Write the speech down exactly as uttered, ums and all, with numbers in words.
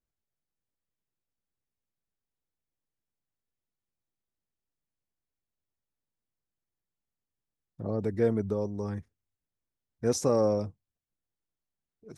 اه ده جامد ده والله. يا اسطى